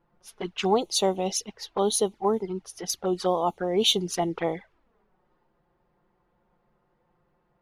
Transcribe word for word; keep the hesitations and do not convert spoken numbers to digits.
operates the Joint Service Explosive Ordnance Disposal Operations Center.